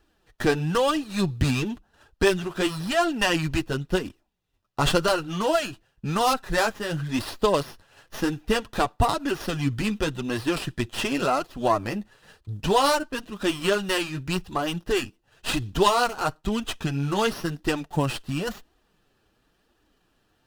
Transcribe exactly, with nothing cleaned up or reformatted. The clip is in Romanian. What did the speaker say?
că noi iubim pentru că El ne-a iubit întâi. Așadar, noi, noua creație în Hristos, suntem capabili să-L iubim pe Dumnezeu și pe ceilalți oameni doar pentru că El ne-a iubit mai întâi. Și doar atunci când noi suntem conștienți